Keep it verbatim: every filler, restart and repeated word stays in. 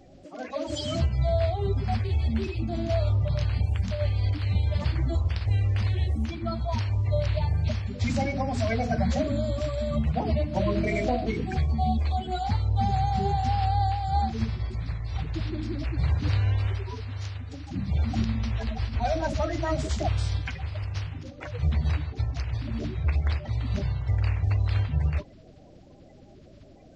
¿Sí saben cómo se baila esta canción? ¿No? Como el reggaetón, tío. A ver las palitas.